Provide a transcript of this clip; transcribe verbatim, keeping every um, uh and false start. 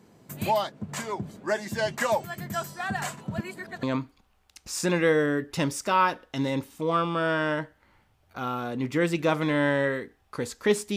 One, two, ready, set, go. Senator Tim Scott, and then former uh, New Jersey Governor Chris Christie.